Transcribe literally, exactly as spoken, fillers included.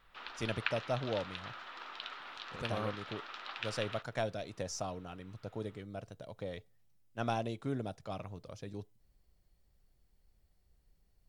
Siinä pitää ottaa huomioon. Että on niinku, jos ei vaikka käytä itse saunaa, niin mutta kuitenkin ymmärtää, että okei, nämä niin kylmät karhut on se juttu.